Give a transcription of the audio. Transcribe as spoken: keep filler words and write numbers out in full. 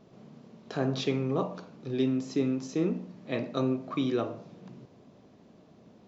Tan Cheng Lock Lin Hsin Hsin and Ng Quee Lam